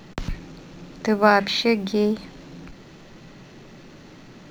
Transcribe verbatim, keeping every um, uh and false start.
ты вообще гей